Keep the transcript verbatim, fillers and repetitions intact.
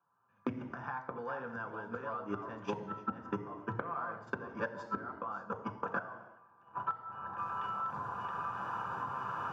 a hackable item that will draw the attention of the guard so that yes, verify the